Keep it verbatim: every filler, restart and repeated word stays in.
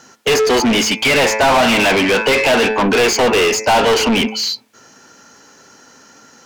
Estos ni siquiera estaban en la Biblioteca del Congreso de Estados Unidos.